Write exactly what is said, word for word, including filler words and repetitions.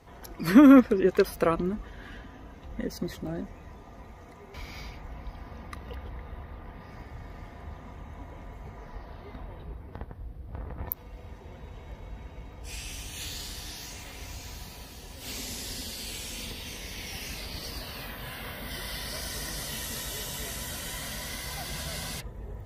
Это странно. Я смешная.